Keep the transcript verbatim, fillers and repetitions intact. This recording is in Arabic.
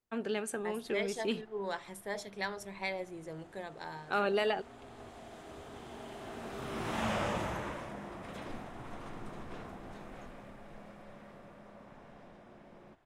الحمد لله ما سابهمش حاساه ومشي. شكله حاساه شكلها مسرحية لذيذة، ممكن ابقى اه اشوف. لا لا.